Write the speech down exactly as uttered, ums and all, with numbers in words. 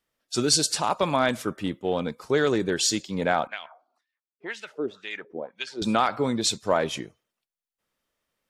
So this is top of mind for people, and clearly they're seeking it out. Now, here's the first data point. This is not going to surprise you.